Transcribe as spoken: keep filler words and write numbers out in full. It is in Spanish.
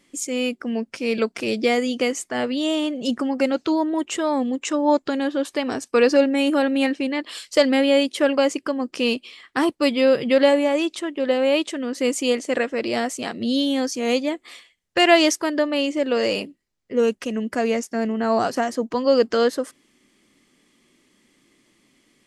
dice como que lo que ella diga está bien y como que no tuvo mucho, mucho voto en esos temas. Por eso él me dijo a mí al final, o sea, él me había dicho algo así como que, ay, pues yo, yo le había dicho, yo le había dicho, no sé si él se refería hacia mí o hacia ella, pero ahí es cuando me dice lo de, lo de que nunca había estado en una boda. O sea, supongo que todo eso